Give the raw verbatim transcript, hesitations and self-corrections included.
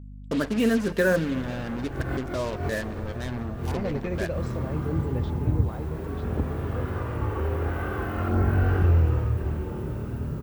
طب ما تيجي ننزل كده ن- نجيب حاجتين سوا وبتاع نبقى نعمل تعالى انا شوبينج كده وبتاع. كده اصلا عايز انزل اشتري وعايز انزل اشتري.